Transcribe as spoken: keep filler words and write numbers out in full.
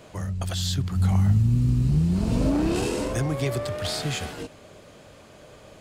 of a supercar. Then we gave it the precision